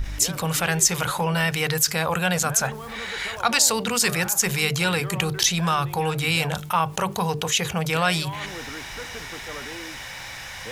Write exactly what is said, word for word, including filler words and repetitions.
konferenci vrcholné vědecké organizace. Aby soudruzi vědci věděli, kdo třímá kolo dějin a pro koho to všechno dělají,